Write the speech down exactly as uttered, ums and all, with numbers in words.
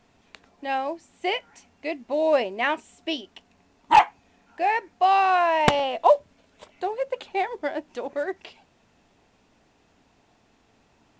No, sit. Good boy. Now speak. Good boy. Oh, don't hit the camera, dork.